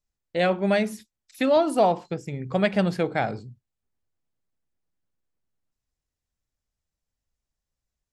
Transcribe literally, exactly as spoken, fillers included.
É algo mais filosófico, assim. Como é que é no seu caso?